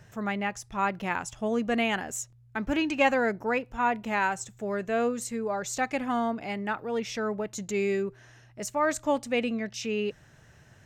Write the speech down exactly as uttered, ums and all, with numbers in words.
for my next podcast, Holy Bananas. I'm putting together a great podcast for those who are stuck at home and not really sure what to do as far as cultivating your chi.